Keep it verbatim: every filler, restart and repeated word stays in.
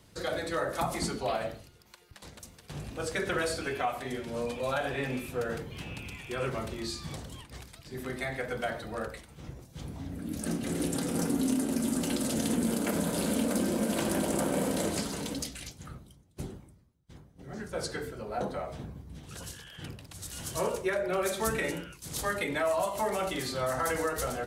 Got into our coffee supply. Let's get the rest of the coffee and we'll, we'll add it in for the other monkeys. See if we can't get them back to work. I wonder if that's good for the laptop. Oh, yeah, no, it's working. It's working. Now all four monkeys are hard at work on their